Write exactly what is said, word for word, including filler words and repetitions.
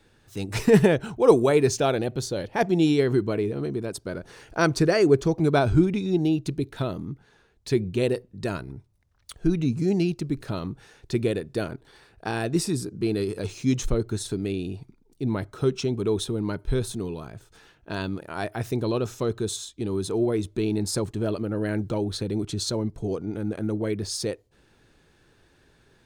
think. What a way to start an episode. Happy New Year, everybody. Maybe that's better. Um, today, we're talking about who do you need to become to get it done? Who do you need to become to get it done? Uh, this has been a, a huge focus for me in my coaching, but also in my personal life. Um, I, I think a lot of focus, you know, has always been in self-development around goal setting, which is so important, and, and the way to set